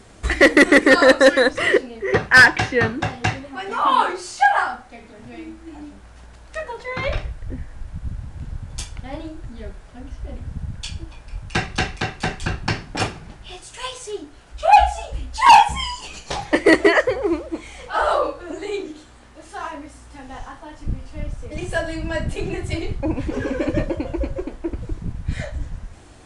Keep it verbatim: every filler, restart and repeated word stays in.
Action. Wait, no, shut up. Trick or treat. Ready? Yo, I'm ready. It's Tracy. Tracy. Tracy. Oh, Link. Sorry, Missus Turnbat. I thought you'd be Tracy. At least I leave my dignity.